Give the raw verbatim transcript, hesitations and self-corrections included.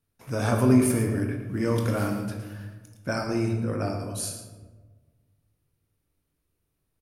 the heavily favoured Rio Grande Valley Dorados.